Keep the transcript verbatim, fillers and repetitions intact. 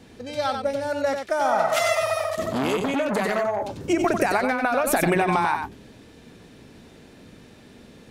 ఇది అర్థం కాని లెక్క. ఏపీలో జగన్, ఇప్పుడు తెలంగాణలో శర్మిలమ్మ.